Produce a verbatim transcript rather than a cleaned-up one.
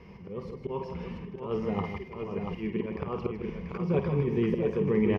We also blocked us uh, quite a few video cards, but because our company these days are bringing out